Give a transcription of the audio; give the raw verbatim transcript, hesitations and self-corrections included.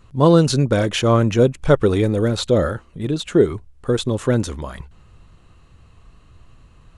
Mullins and Bagshaw and Judge Pepperley and the rest are, it is true, personal friends of mine.